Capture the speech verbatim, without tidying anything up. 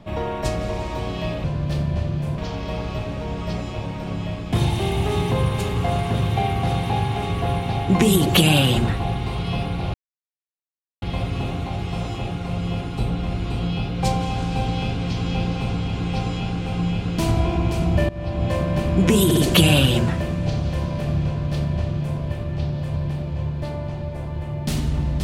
Be game. Be game.